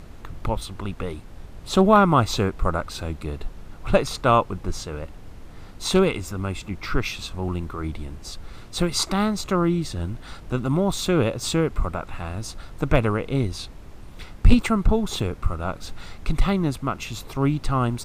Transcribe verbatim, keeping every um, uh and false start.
could possibly be. So why are my suet products so good? Well, let's start with the suet. Suet is the most nutritious of all ingredients, so it stands to reason that the more suet a suet product has, the better it is. Peter and Paul suet products contain as much as three times